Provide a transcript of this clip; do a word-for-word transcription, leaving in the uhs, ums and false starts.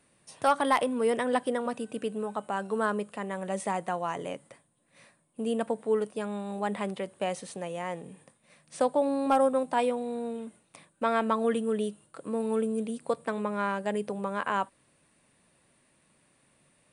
So, akalain mo yun, ang laki ng matitipid mo kapag gumamit ka ng Lazada wallet. Hindi napupulot yung one hundred pesos na yan. So, kung marunong tayong mga manguling-ulik, manguling-ulikot ng mga ganitong mga app,